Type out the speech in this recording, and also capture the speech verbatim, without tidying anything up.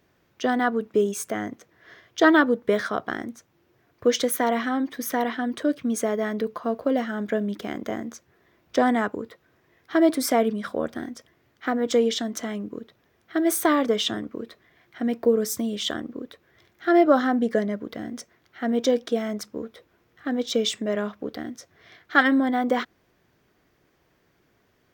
جا نبود بایستند. جا نبود بخوابند. پشت سر هم تو سر هم تک می زدند و کاکل هم را می کندند. جا نبود. همه تو سری می خوردند. همه جایشان تنگ بود. همه سردشان بود. همه گرسنه‌شان بود. همه با هم بیگانه بودند. همه جا گند بود. همه چشم به راه بودند. همه مانند